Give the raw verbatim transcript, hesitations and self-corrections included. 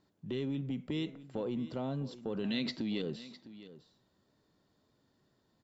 They will be paid for in tranches for the next two years.